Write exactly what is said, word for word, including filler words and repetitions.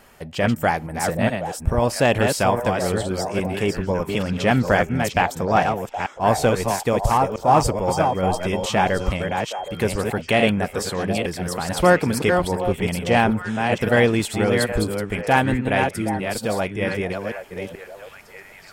gem fragments in it. Pearl said herself that Rose was incapable of healing gem fragments back to life. Also, it's still plausible that Rose did shatter Pink, because we're forgetting that the sword is Bismuth's finest work and was capable of poofing any gem. At the very least, Rose poofed Pink Diamond, but I do still like the idea that